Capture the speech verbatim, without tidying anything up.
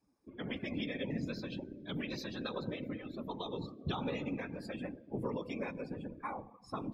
Everything he did in his decision, every decision that was made for Yusuf, Allah was dominating that decision, overlooking that decision. How? Sometimes